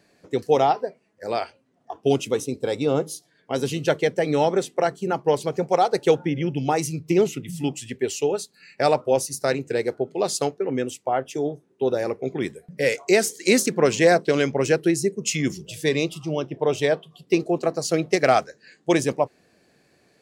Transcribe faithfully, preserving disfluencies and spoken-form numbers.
temporada, ela, a ponte vai ser entregue antes, mas a gente já quer estar em obras para que na próxima temporada, que é o período mais intenso de fluxo de pessoas, ela possa estar entregue à população, pelo menos parte ou toda ela concluída. É, este, este projeto é um projeto executivo, diferente de um anteprojeto que tem contratação integrada. Por exemplo, a